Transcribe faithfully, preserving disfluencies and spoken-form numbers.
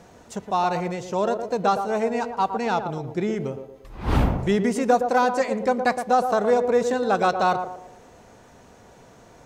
ਛਪਾ ਰਹੇ ਨੇ ਸ਼ੋਹਰਤ ਤੇ ਦੱਸ ਰਹੇ ਨੇ ਆਪਣੇ ਆਪ ਨੂੰ ਗਰੀਬ। ਬੀਬੀਸੀ ਦਫ਼ਤਰਾਂ 'ਚ ਇਨਕਮ ਟੈਕਸ ਦਾ ਸਰਵੇ ਆਪਰੇਸ਼ਨ ਲਗਾਤਾਰ